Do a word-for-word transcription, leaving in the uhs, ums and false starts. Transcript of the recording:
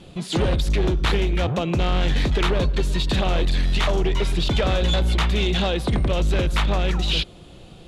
Raps geprägt, aber nein, der Rap ist nicht halt, die Ode ist nicht geil, als O P heißt übersetzt peinlich.